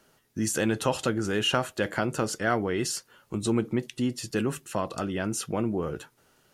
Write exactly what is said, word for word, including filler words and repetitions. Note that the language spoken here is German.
Sie ist eine Tochtergesellschaft der Qantas Airways und somit Mitglied der Luftfahrtallianz Oneworld.